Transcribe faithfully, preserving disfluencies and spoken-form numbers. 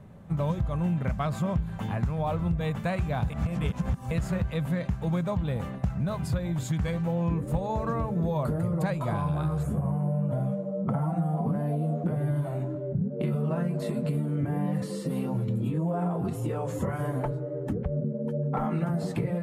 Hoy con un repaso al nuevo álbum de Taiga, N S F W, Not Safe Suitable for Work. Taiga. You like to get messy when you out with your friends. I'm not scared.